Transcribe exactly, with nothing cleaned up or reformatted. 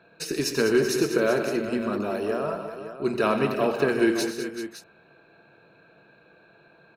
ist der höchste Berg im Himalaya und damit auch der höchste.